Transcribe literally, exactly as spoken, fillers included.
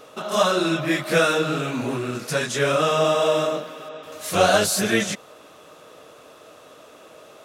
قلبك الملتجى فأسرج